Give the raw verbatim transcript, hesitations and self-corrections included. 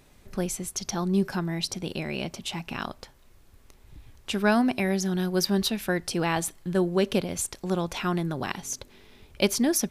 places to tell newcomers to the area to check out. Jerome, Arizona was once referred to as the wickedest little town in the West. It's no surprise